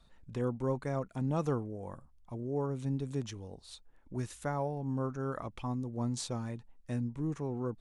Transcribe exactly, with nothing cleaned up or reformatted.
There broke out another war, a war of individuals, with foul murder upon the one side and brutal